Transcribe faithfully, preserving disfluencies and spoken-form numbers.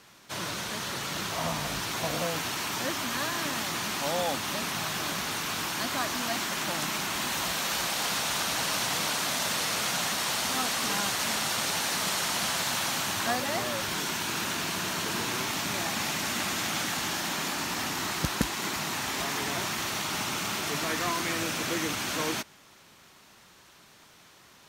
Oh, it's cold. There's none. Cold. I thought you liked the cold. No, it's not. Are they? Yeah. It's like, oh man, it's the biggest coast.